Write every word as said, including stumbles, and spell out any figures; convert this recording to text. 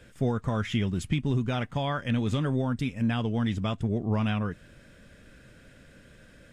for Car Shield is people who got a car and it was under warranty and now the warranty's about to run out or